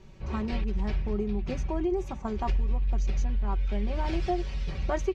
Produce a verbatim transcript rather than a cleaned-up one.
स्थानीय विधायक पौड़ी मुकेश कोहली ने सफलतापूर्वक प्रशिक्षण प्राप्त करने वाले पर